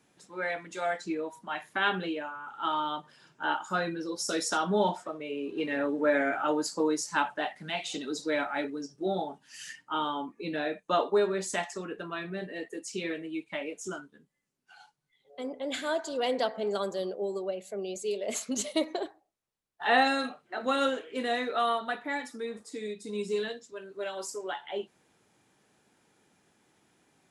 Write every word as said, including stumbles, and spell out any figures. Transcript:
where a majority of my family are. Um, uh, home is also Samoa for me, you know, where I was always have that connection. It was where I was born, um, you know, but where we're settled at the moment, it, it's here in the U K, it's London. And, and how do you end up in London all the way from New Zealand? um, well, you know, uh, my parents moved to, to New Zealand when, when I was sort of like eight.